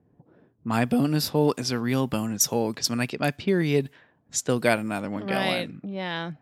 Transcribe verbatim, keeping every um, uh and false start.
My bonus hole is a real bonus hole because when I get my period, still got another one right. going. Yeah.